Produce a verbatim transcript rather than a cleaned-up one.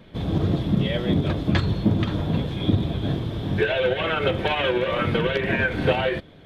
Yeah, ring bell. Yeah, the one on the far, on the right-hand side.